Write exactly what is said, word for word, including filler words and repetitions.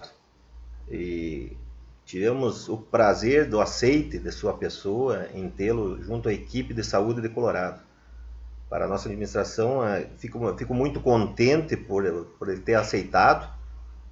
e tivemos o prazer do aceite de sua pessoa em tê-lo junto à equipe de saúde de Colorado. Para a nossa administração, fico, fico muito contente por, por ele ter aceitado